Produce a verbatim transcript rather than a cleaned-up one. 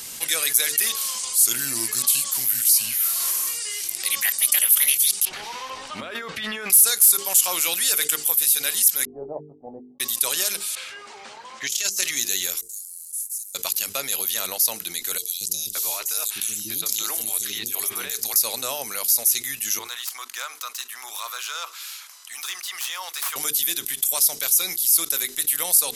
Longueur exaltée. Salut au gothique compulsif. Salut black metal frénétique. My Opinion Sucks se penchera aujourd'hui avec le professionnalisme éditorial que je tiens à saluer d'ailleurs. Appartient pas mais revient à l'ensemble de mes collaborateurs, des hommes de l'ombre triés sur le volet pour leur norme, leur sens aigu du journalisme haut de gamme teinté d'humour ravageur, une dream team géante et surmotivée de plus de trois cents personnes qui sautent avec pétulance hors